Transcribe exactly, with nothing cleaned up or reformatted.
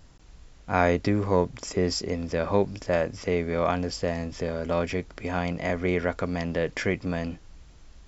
I do hope this in the hope that they will understand the logic behind every recommended treatment